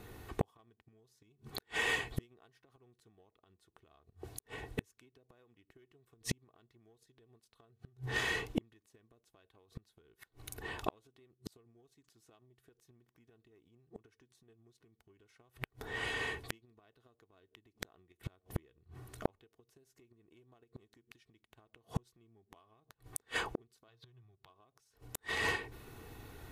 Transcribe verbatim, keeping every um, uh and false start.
Mohammed Morsi, wegen Anstachelung zum Mord anzuklagen. Es geht dabei um die Tötung von sieben Anti-Morsi-Demonstranten im Dezember zweitausendzwölf. Außerdem soll Morsi zusammen mit vierzehn Mitgliedern der ihn unterstützenden Muslimbrüderschaft wegen weiterer Gewaltdelikte angeklagt werden. Auch der Prozess gegen den ehemaligen ägyptischen Diktator Hosni Mubarak und zwei Söhne Mubaraks